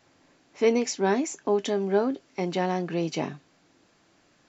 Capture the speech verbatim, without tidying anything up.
Phoenix Rise Outram Road and Jalan Greja